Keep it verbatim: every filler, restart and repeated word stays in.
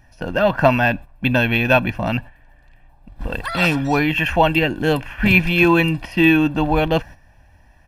So that'll come at another video. That'll be fun. But anyways, just wanted to get a little preview into the world of